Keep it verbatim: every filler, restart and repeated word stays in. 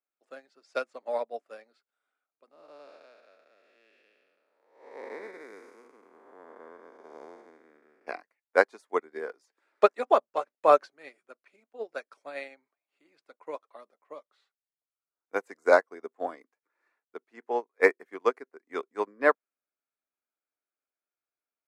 things, has said some horrible things, but that's just what it is. But you know what bugs me? The people that claim he's the crook are the crooks. That's exactly the point. The people, if you look at the, you'll, you'll never